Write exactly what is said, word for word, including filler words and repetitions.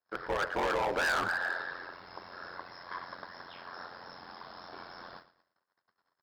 before I tore it all down.